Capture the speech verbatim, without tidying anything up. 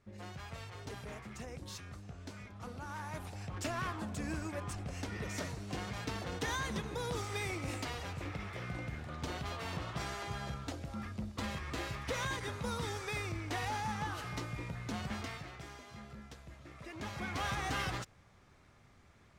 If it takes a lifetime to do it, listen. Girl, you move me. Girl, you move me, yeah. You know me right out.